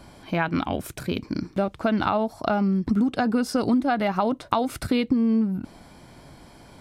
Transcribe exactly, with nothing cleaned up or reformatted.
Herden auftreten. Dort können auch ähm, Blutergüsse unter der Haut auftreten.